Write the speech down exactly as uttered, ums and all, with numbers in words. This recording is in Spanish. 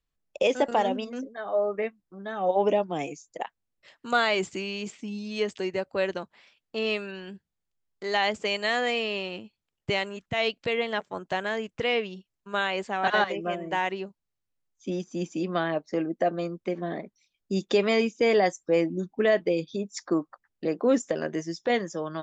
Esa para mí es Ujú. una obra, una obra maestra. Mae, sí, sí, estoy de acuerdo. Em, la escena de, de Anita Ekberg en la Fontana di Trevi, mae, esa vara es Ay, mae. legendario. Sí, sí, sí, mae, absolutamente, mae. ¿Y qué me dice de las películas de Hitchcock? ¿Le gustan las de suspenso o no?